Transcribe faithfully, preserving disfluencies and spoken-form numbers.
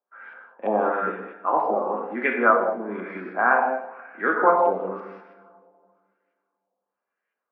And also, you get the opportunity to ask your questions